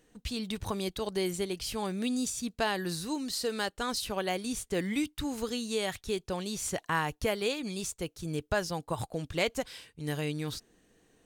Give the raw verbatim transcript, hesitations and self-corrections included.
Pile du premier tour des élections municipales, zoom ce matin sur la liste Lutte ouvrière qui est en lice à Calais, une liste qui n'est pas encore complète. Une réunion